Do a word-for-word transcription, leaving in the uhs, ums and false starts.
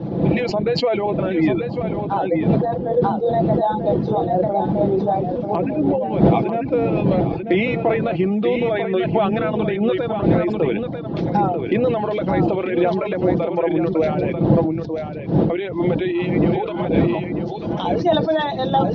വലിയൊരു സന്ദേശമായ ലോകത്തിന് നൽകിയത്. അതിനൊന്നുമില്ല. അതിനകത്ത് ഈ പറയുന്ന ഹിന്ദു എന്ന് പറയുന്നത് ഇപ്പൊ അങ്ങനെയാണെന്നുണ്ടെങ്കിൽ ഇന്നത്തെ നമ്മുടെ ക്രൈസ്തവർ ഇന്ന് നമ്മുടെ ക്രൈസ്തവരുടെ രണ്ടല്ലേ മൂന്ന് തലമുറ മുന്നോട്ട് പോയ ആരായിരുന്നു മുന്നോട്ട് പോയ ആരായിരുന്നു അവര് മറ്റേ ഈ യഹൂദന്മാരെ